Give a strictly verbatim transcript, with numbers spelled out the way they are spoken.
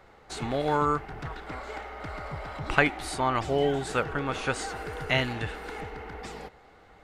Some more pipes on holes that pretty much just end